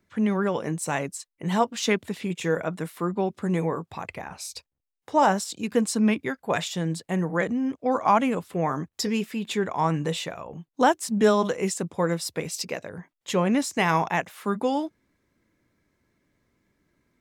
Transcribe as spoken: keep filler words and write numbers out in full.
entrepreneurial insights and help shape the future of the Frugalpreneur podcast. Plus, you can submit your questions in written or audio form to be featured on the show. Let's build a supportive space together. Join us now at Frugal